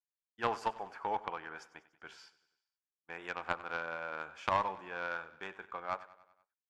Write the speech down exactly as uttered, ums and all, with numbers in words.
heel zot ontgoochelen geweest met kippers. Met een of andere Charles die uh, beter kon uit,